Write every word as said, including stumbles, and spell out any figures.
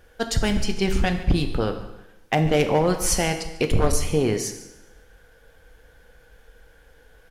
twenty different people, and they all said it was his.